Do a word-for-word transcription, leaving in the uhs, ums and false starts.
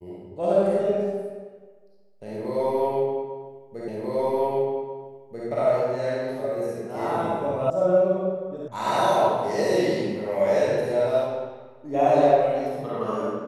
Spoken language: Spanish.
Hola, Ángeles. Tengo, tengo, voy para veinte años para en Ah, septiembre. con razón. Yo- Ah, ok, pero a ver, ya, ya, ya planeé esto para mañana.